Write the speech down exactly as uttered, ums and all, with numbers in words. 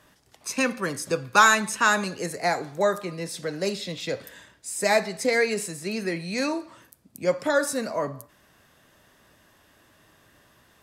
Temperance, divine timing is at work in this relationship. Sagittarius is either you, your person, or